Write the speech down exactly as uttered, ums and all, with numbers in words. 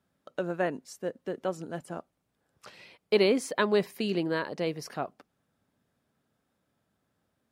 of events that, that doesn't let up. It is, and we're feeling that at Davis Cup.